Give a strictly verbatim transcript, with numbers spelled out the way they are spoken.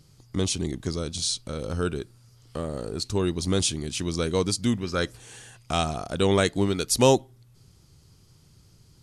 mentioning it because I just uh, heard it uh, as Tori was mentioning it. She was like, "Oh, this dude was like, uh, I don't like women that smoke.